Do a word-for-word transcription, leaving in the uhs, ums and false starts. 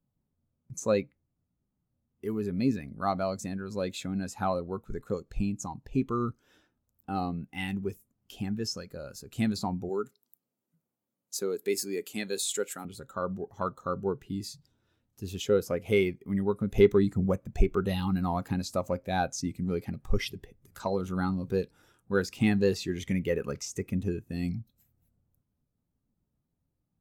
It's like, it was amazing. Rob Alexander was like showing us how to work with acrylic paints on paper um, and with canvas, like a, so canvas on board. So it's basically a canvas stretched around just a cardboard, hard cardboard piece. Just to show us like, hey, when you're working with paper, you can wet the paper down and all that kind of stuff like that. So you can really kind of push the, the colors around a little bit. Whereas canvas, you're just going to get it like stick into the thing.